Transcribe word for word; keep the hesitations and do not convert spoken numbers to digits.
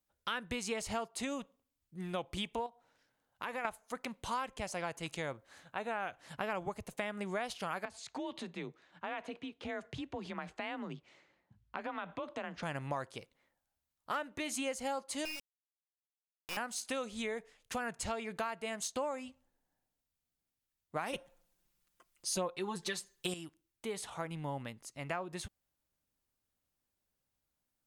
I'm busy as hell too, you know, people. I got a freaking podcast I gotta take care of. I gotta, I gotta work at the family restaurant. I got school to do. I gotta take care of people here, my family. I got my book that I'm trying to market. I'm busy as hell too. And I'm still here trying to tell your goddamn story. Right? So it was just a disheartening moment. And that was this.